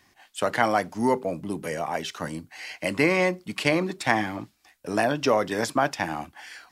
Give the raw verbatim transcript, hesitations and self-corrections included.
So I kind of like grew up on Blue Bell ice cream. And then you came to town, Atlanta, Georgia. That's my town.